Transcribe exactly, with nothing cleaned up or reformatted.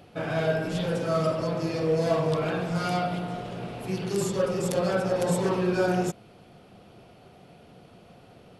عائشة رضي الله عنها في قصة صلاة رسول الله